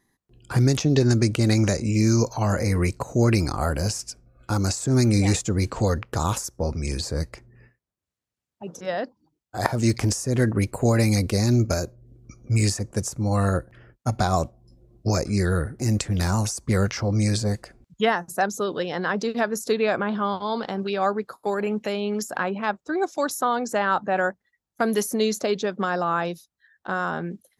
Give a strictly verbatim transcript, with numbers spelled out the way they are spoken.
I mentioned in the beginning that you are a recording artist. I'm assuming you yeah. used to record gospel music. I did. Have you considered recording again, but music that's more about what you're into now, spiritual music? Yes, absolutely. And I do have a studio at my home, and we are recording things. I have three or four songs out that are from this new stage of my life. Um,